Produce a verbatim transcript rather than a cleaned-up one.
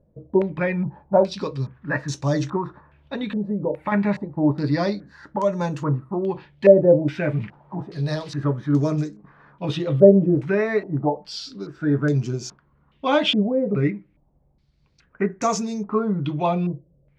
ball pen notes. You've got the letters page, of course, and you can see you've got Fantastic Four thirty-eight, Spider-Man twenty-four, Daredevil seven. Of course, it announces obviously the one that, obviously Avengers there. You've got, let's see, Avengers. Well, actually, weirdly, it doesn't include the one